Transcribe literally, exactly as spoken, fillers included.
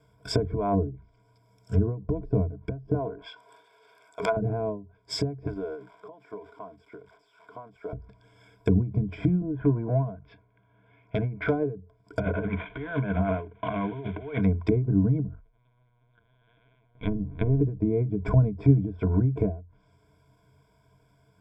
sexuality. And he wrote books on it, bestsellers, about how sex is a cultural construct, construct that we can choose who we want. And he tried a, uh, an experiment on a, on a little boy named David Reimer. And David, at the age of twenty-two, just to recap,